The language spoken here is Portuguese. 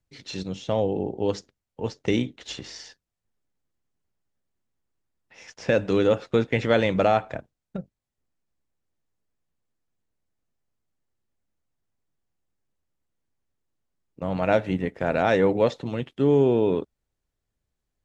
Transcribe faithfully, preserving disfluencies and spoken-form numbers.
Takes não são o- os, os takes. Isso é doido, as coisas que a gente vai lembrar, cara. Não, maravilha, cara. Ah, eu gosto muito do,